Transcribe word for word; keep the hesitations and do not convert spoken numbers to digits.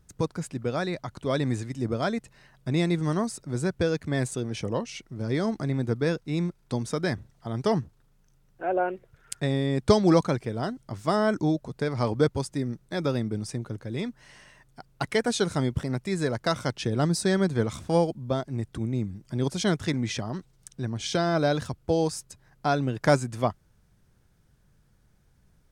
פודקאסט ליברלי, אקטואליה מזווית ליברלית. אני יניב מנוס, וזה פרק מאה עשרים ושלוש, והיום אני מדבר עם תום שדה. אהלן תום. אהלן. Uh, תום הוא לא כלכלן, אבל הוא כותב הרבה פוסטים נהדרים בנושאים כלכליים. הקטע שלך מבחינתי זה לקחת שאלה מסוימת ולחפור בנתונים. אני רוצה שנתחיל משם. למשל, היה לך פוסט על מרכז אדווה.